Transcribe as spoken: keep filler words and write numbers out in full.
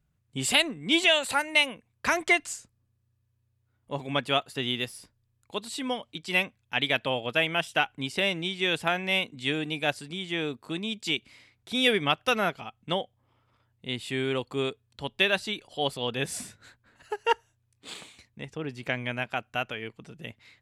にせんにじゅうさんねん完結。おはこんばんちは、ステディです。今年もいちねんありがとうございました。にせんにじゅうさんねんじゅうにがつにじゅうくにち金曜日真っ只中の、えー、収録取って出し放送ですね、撮る時間がなかったということで、